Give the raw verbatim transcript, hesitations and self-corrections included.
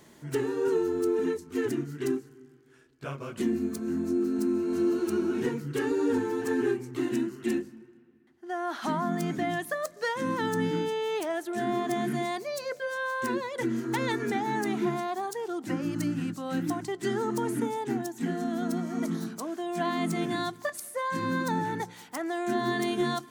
The holly bears a berry as red as any blood, and Mary had a little baby boy for to do poor sinners good. Oh, the rising of the sun and the running of